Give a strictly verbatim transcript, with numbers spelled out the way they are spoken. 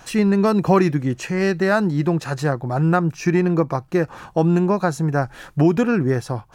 할 수 있는 건 거리두기, 최대한 이동 자제하고 만남 줄이는 것밖에 없는 것 같습니다. 모두를 위해서